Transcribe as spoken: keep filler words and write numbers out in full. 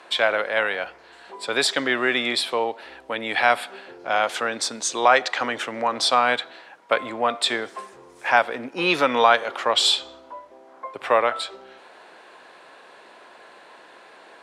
shadow area. So this can be really useful when you have, uh, for instance, light coming from one side, but you want to have an even light across the product.